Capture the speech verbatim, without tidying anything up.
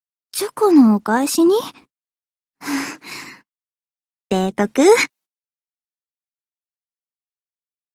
チョコのお返しに提督